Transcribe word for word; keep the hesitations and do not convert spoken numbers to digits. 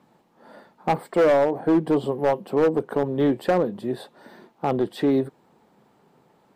After all, who doesn't want to overcome new challenges and achieve